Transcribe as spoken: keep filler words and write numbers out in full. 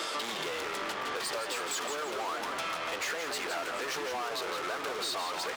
D-Day that starts from square one and trains you how to visualize and remember the songs that